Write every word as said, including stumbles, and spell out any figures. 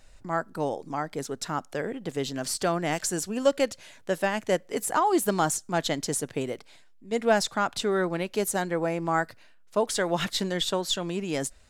Mark Gold. Mark is with Top Third, a division of StoneX, as we look at the fact that it's always the much, much anticipated Midwest Crop Tour. When it gets underway, Mark, folks are watching their social medias.